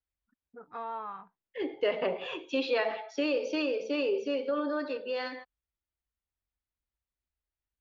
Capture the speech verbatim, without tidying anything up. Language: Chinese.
哦，对，就是所以所以所以所以多伦多这边。